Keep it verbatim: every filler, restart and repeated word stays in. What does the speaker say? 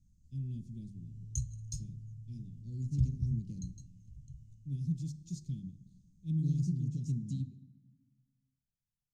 I don't know if you guys will love it, but I love it. Oh, you're thinking Armageddon. No, just, just comment. I mean, no, I think you're thinking deep.